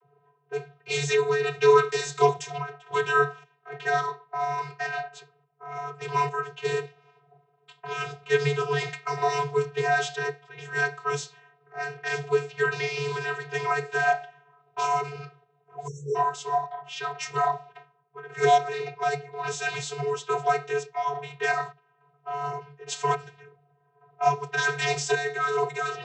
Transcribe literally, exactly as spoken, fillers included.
The easier way to do it is go to my Twitter account um, at uh, the Mount Vernon Kid. And give me the link along with the hashtag Please React Chris, and, and with your name and everything like that. Um, before, so I'll, I'll shout you out. But if you have any, like, you want to send me some more stuff like this, I'll be down. Um, it's fun to do. Uh, with that being said, guys, I hope you guys